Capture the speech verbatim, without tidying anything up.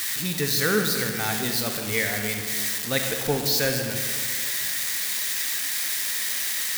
he deserves it or not is up in the air. I mean, like the quote says in the